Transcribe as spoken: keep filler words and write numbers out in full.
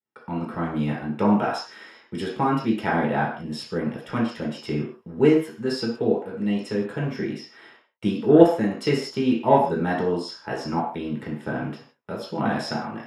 on the Crimea and Donbass, which was planned to be carried out in the spring of twenty twenty-two with the support of NATO countries. The authenticity of the medals has not been confirmed. That's why I sat on it.